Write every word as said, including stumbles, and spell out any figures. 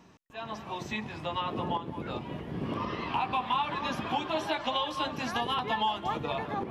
Senas klausytis Donato Montvydo. Arba Maurinis putuose klausantis Donato Montvydo.